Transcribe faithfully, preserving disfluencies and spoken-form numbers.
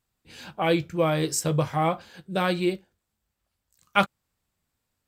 aitwaye Sabaha, naye